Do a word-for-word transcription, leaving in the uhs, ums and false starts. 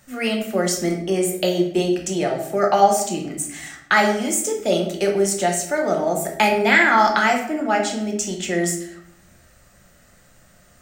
Reinforcement is a big deal for all students. I used to think it was just for littles, and now I've been watching the teachers